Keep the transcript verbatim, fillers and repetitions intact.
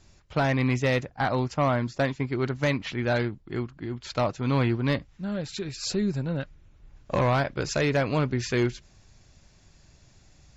playing in his head at all times. Don't you think it would eventually, though, it would, it would start to annoy you, wouldn't it? No, it's just soothing, isn't it? Alright, but say you don't want to be soothed.